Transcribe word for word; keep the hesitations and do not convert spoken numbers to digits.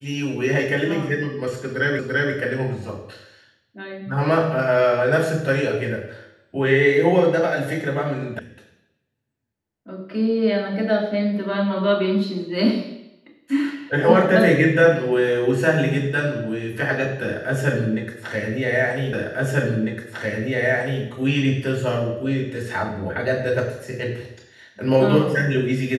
فيه وهيكلمِك آه. زي ما اسكندرية اسكندرية بيتكلموا بالضبط. أيوه. فاهمة؟ آآ نفس الطريقة كده، وهو ده بقى الفكرة بقى من أوكي، أنا كده فهمت بقى الموضوع بيمشي إزاي. الحوار تافه طب جدًا و وسهل جدًا، وفي حاجات أسهل من إنِّك تتخيليها يعني أسهل من إنِّك تتخيليها يعني، كويري بتظهر وكويري بتسحب وحاجات data بتتسحب، الموضوع آه. سهل وeasy جدًا.